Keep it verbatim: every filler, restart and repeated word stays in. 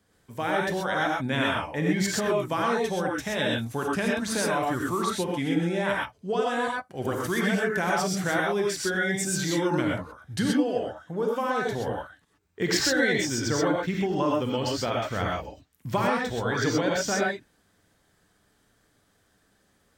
Viator app now and use code Viator ten for ten percent off your first booking in the app. One app, over three hundred thousand travel experiences you'll remember. Do more with Viator. Experiences are what people love the most about travel. Viator is a website